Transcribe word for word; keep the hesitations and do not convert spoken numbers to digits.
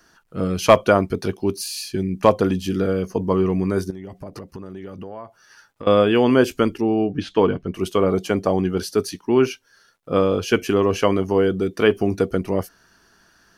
uh, șapte ani petrecuți în toate ligile fotbalului românesc, din Liga patru până în Liga doi. Uh, e un meci pentru istoria, pentru istoria recentă a Universității Cluj. Uh, șepcile roșii au nevoie de trei puncte pentru a